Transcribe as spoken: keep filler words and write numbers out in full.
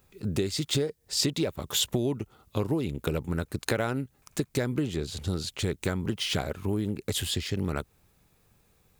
دیسی چھےٚ city of Oxford rowing club منعقد کران تہٕ کیمبرجز ہنٛز چھےٚ کیمبرج شائر روئنگ ایسوسی ایشن منعقد